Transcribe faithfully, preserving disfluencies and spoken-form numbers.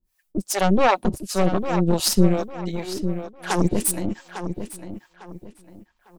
こちらのその運用しているっていう感じですね。感じですね。感じですね。